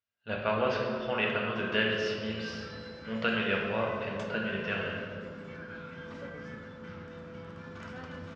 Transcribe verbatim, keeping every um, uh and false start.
La paroisse comprend les hameaux de Dale-Smiths, Montagne-des-Rois et Montagne-des-Terriens.